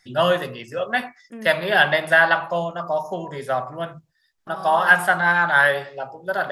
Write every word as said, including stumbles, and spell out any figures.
nghỉ ngơi rồi nghỉ dưỡng đấy. Ừ. Thì em nghĩ là nên ra Lăng Cô, nó có khu resort luôn, nó có Ansana này là cũng rất là đẹp.